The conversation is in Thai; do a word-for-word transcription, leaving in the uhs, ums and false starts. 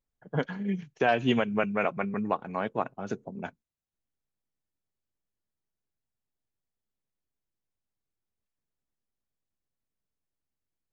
ใช่ที่มันมันมันแบบมันมันหวานน้อยกว่าความรู้สึกผมนะ